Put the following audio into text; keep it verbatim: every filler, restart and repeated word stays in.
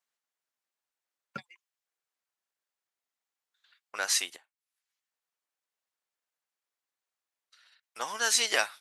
Una silla. No, una silla.